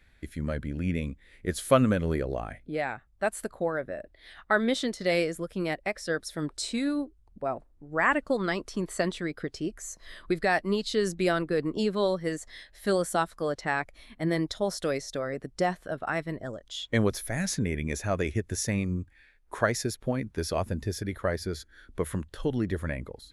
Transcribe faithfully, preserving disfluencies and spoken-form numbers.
if you might be leading, it's fundamentally a lie. Yeah, that's the core of it. Our mission today is looking at excerpts from two, well, radical nineteenth century critiques. We've got Nietzsche's Beyond Good and Evil, his philosophical attack, and then Tolstoy's story, The Death of Ivan Ilyich. And what's fascinating is how they hit the same crisis point, this authenticity crisis, but from totally different angles.